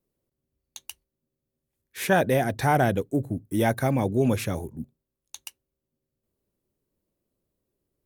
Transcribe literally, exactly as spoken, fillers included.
Sha ɗaya a tara da uku ya kama goma sha huɗu.